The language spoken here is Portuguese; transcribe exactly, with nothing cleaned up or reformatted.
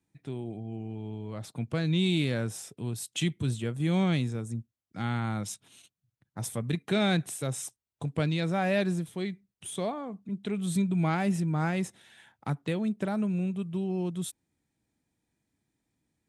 o, as companhias, os tipos de aviões, as, as, as fabricantes, as companhias aéreas, e foi só introduzindo mais e mais até eu entrar no mundo do, dos